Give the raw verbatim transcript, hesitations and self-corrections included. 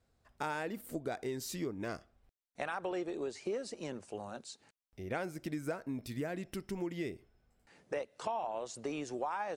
alifuga ensi yonna. And I believe it was his influence era nzikiriza nti lyali ttutumu lye that caused these wise